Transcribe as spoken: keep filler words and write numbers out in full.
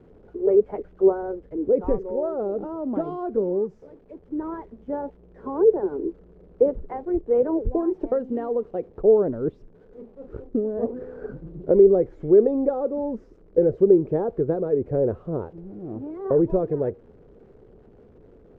latex gloves and latex goggles. gloves? Oh, my goggles? Like, it's not just condoms. It's everything. They don't want... Porn stars now look like coroners. I mean, like swimming goggles and a swimming cap, because that might be kind of hot. Yeah. Are we talking like